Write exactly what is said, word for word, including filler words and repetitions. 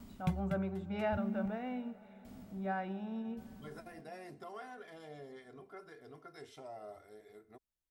Alguns amigos vieram também, e aí... Mas a ideia, então, é, é, é, nunca, de, é nunca deixar... É, não